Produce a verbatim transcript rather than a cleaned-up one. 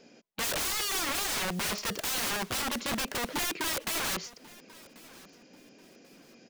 The only rule was that I intended to be completely honest.